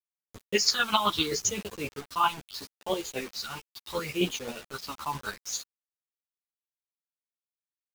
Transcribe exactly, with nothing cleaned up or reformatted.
This terminology is typically confined to polytopes and polyhedra that are convex.